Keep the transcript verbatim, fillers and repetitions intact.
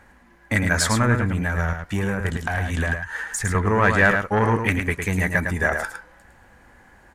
En la zona denominada Piedra del Águila se logró hallar oro en pequeña cantidad.